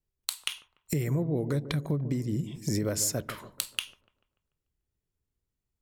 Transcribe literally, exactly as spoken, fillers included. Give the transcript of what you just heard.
Emu bw'ogattako bbiri ziba ssatu.